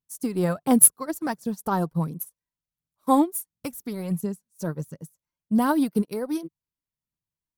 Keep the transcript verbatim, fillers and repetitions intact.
studio and score some extra style points. Homes, experiences, services. Now you can Airbnb